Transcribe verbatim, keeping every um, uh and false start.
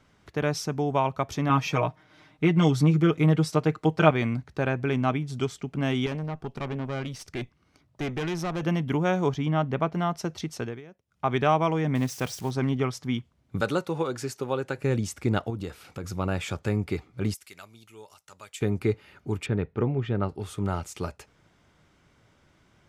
které s sebou válka přinášela. Jednou z nich byl i nedostatek potravin, které byly navíc dostupné jen na potravinové lístky. Ty byly zavedeny druhého října devatenáct set třicet devět a vydávalo je ministerstvo zemědělství. Vedle toho existovaly také lístky na oděv, takzvané šatenky, lístky na mýdlo a tabačenky určeny pro muže nad osmnáct let.